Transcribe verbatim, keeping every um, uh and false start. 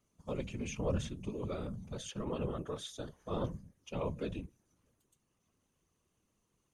حالا که به شما رسید دروغم، پس چرا مال من راسته؟ ها؟ جواب بدین.